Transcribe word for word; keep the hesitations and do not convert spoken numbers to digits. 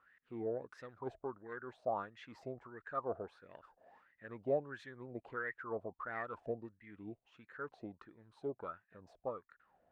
Here, at some whispered word or sign, she seemed to recover herself, and again resuming the character of a proud, offended beauty, she curtsied to Umsuka and spoke.